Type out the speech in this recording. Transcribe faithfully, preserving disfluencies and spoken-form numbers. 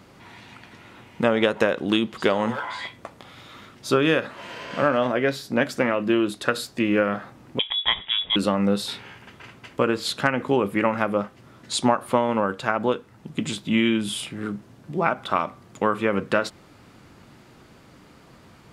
Now we got that loop going. So yeah, I don't know. I guess next thing I'll do is test the uh, is on this. But it's kind of cool if you don't have a smartphone or a tablet. You could just use your laptop, or if you have a desktop.